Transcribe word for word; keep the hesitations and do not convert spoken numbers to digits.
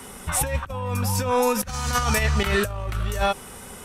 Say come Susanna, make me love ya.